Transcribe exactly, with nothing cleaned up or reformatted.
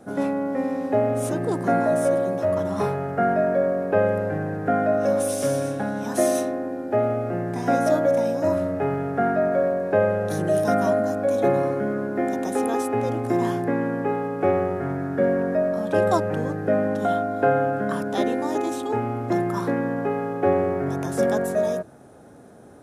すぐ我慢するんだから。よしよし、大丈夫だよ。君が頑張ってるの私は知ってるから。ありがとうって当たり前でしょバカ。私が辛い